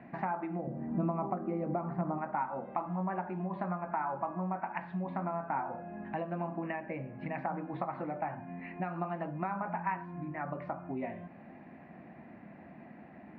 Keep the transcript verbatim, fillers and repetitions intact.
sabi mo ng mga pagyayabang sa mga tao, pagmamalaki mo sa mga tao, pagmamataas mo sa mga tao. Alam naman po natin, sinasabi po sa kasulatan, na ang mga nagmamataas, binabagsak po yan.